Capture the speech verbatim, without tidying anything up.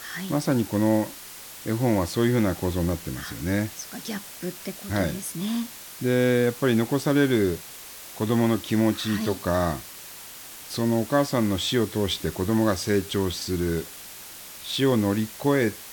はい、まさにこの絵本はそういうふうな構造になってますよね。そうか、ギャップってことですね。はい、でやっぱり残される子どもの気持ちとか、はい、そのお母さんの死を通して子どもが成長する、死を乗り越え